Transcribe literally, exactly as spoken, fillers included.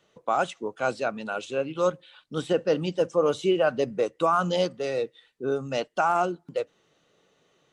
Paci, cu ocazia amenajărilor, nu se permite folosirea de betoane, de metal, de